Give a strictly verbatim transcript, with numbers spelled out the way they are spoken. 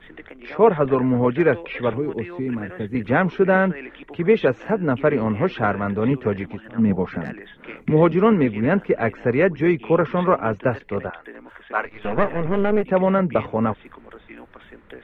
چهار هزار مهاجر از کشورهای آسیای مرکزی جمع شدند که بیش از صد نفر آنها شهروندان تاجیکستان میباشند. مهاجران میگویند که اکثریت جای کارشان را از دست دادند. بر علاوه آنها نمیتوانند به خانه